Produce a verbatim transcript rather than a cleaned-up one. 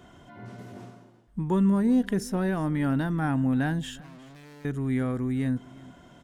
بنمایه قصه‌های عامیانه معمولاً رویارویی